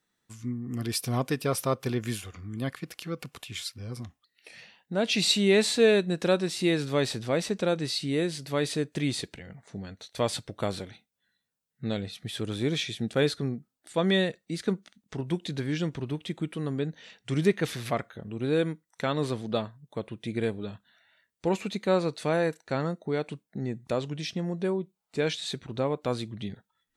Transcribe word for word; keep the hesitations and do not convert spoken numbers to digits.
нали, стената и тя става телевизор. Някакви такива тъпоти ще се да я знам. Значи Си И Ес е, не трябва да е Си И Ес двайсет двайсет, трябва да е Си И Ес двайсет трийсет, примерно, в момента. Това са показали. Нали, смисъл, разбираш ли? Това искам, това ми е, искам продукти, да виждам продукти, които на мен, дори да е кафеварка, дори да е кана за вода, която ти грее вода. Просто ти каза, това е кана, която ни е тази годишния модел и тя ще се продава тази година.